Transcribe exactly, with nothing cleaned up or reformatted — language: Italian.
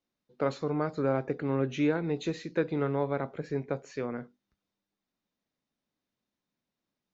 trasformato dalla tecnologia, necessita di una nuova rappresentazione.